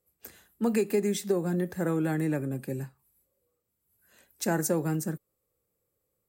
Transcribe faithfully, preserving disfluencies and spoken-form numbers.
मग एके दिवशी दोघांनी ठरवलं आणि लग्न केलं. चार चौघांसारखं